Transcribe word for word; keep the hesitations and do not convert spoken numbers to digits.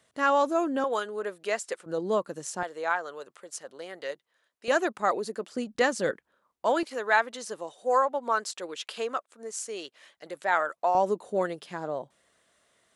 Now, although no one would have guessed it from the look of the side of the island where the prince had landed, the other part was a complete desert, owing to the ravages of a horrible monster which came up from the sea and devoured all the corn and cattle.